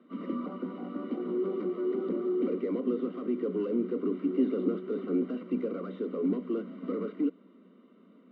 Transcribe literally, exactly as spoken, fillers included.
Perquè Mobles La Fàbrica volem que aprofitis les nostres fantàstiques rebaixes del moble per vestir